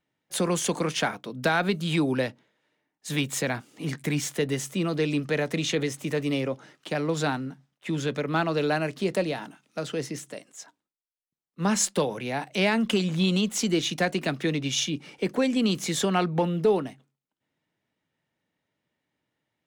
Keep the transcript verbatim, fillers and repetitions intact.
rosso crociato, David Jule. Svizzera, il triste destino dell'imperatrice vestita di nero che a Losanna chiuse per mano dell'anarchia italiana la sua esistenza. Ma storia è anche gli inizi dei citati campioni di sci, e quegli inizi sono al Bondone.